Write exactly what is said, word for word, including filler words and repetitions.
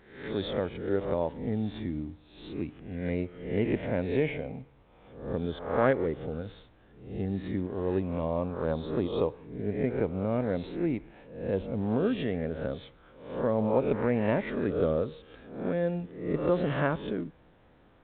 really start to drift off into sleep. You may make a transition from this quiet wakefulness into early non-R E M sleep. So you can think of non-R E M sleep as emerging, in a sense, from what the brain naturally does when it doesn't have to